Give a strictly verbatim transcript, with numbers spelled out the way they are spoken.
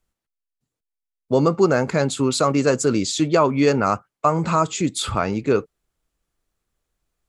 我们不难看出，上帝在这里是要约拿帮他去传一个